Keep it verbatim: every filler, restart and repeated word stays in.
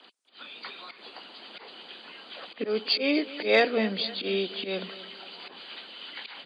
включи первый мститель.